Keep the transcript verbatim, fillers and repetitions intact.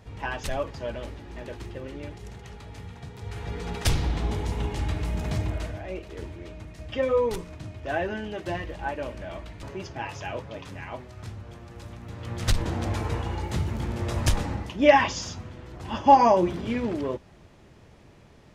pass out so I don't end up killing you. Alright, here we go! Did I learn the bed? I don't know. Please pass out, like now. Yes! Oh, you will